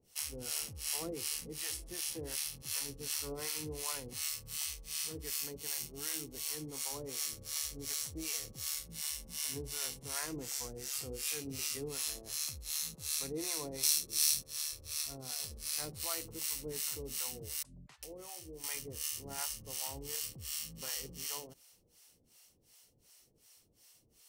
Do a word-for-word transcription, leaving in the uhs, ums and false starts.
the blade. It just sits there and it's just grinding away. Look, it's making a groove in the blade. You can see it. And this is a ceramic blade, so it shouldn't be doing that. But anyway, uh, that's why Clipper blades go dull. Oil will make it last the longest, but if you don't